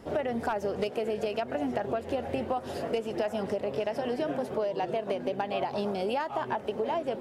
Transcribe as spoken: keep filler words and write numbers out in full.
Pero en caso de que se llegue a presentar cualquier tipo de situación que requiera solución, pues poderla atender de manera inmediata, articulada y se